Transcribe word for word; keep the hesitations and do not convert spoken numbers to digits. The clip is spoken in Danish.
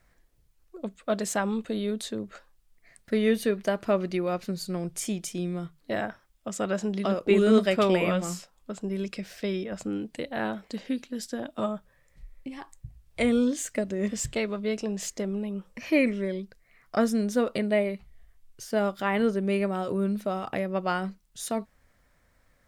Og, og det samme på YouTube. På YouTube, der popper de jo op som sådan nogle ti timer. Ja, og så er der sådan en lille og billede på os. Og sådan en lille café, og sådan, det er det hyggeligste, og jeg elsker det. Det skaber virkelig en stemning. Helt vildt. Og sådan, så en dag, så regnede det mega meget udenfor, og jeg var bare så